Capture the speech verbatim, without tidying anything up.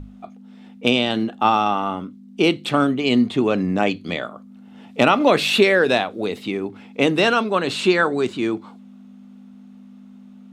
And um, it turned into a nightmare. And I'm going to share that with you. And then I'm going to share with you